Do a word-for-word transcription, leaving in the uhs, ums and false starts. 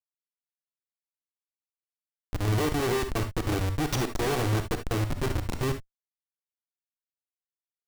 modéré par ce budgétaire et